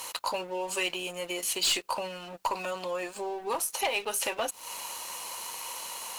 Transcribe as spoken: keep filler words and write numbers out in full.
com o Wolverine ali, assistir com o meu noivo, gostei, gostei bastante.